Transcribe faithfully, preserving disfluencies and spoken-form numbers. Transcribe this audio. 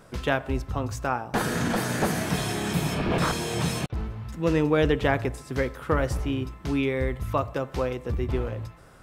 of Japanese punk style. When they wear their jackets, it's a very crusty, weird, fucked up way that they do it.